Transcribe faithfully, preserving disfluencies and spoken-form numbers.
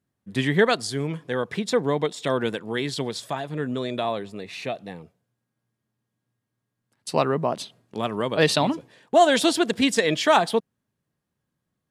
Did you hear about Zoom? They were a pizza robot starter that raised almost five hundred million dollars and they shut down. It's a lot of robots. A lot of robots. Are they selling them? Well, they're supposed to put the pizza in trucks. Well,